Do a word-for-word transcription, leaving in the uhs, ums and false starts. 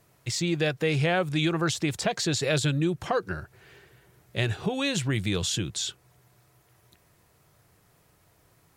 I see that they have the University of Texas as a new partner. And who is Reveal Suits?